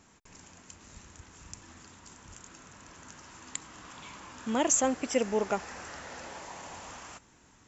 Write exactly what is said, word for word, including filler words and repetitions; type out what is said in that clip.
мэр санкт петербурга